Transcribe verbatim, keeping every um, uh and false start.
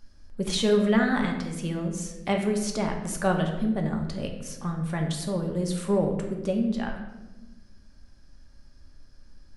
With Chauvelin at his heels, every step the Scarlet Pimpernel takes on French soil is fraught with danger.